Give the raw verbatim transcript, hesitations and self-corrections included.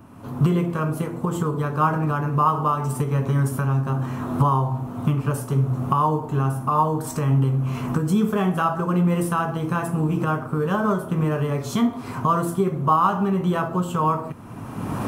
दिल एकदम से खुश हो गया, गार्डन गार्डन बाग बाग जिसे कहते हैं उस तरह का। Wow interesting, out class, outstanding. तो जी फ्रेंड्स, आप लोगों ने मेरे साथ देखा इस मूवी का ट्रेलर और उस पर मेरा रिएक्शन, और उसके बाद मैंने दिया आपको शॉर्ट